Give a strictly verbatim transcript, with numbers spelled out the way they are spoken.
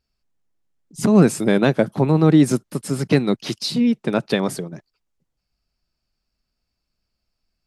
そうですね。なんかこのノリずっと続けるのきちーってなっちゃいますよね。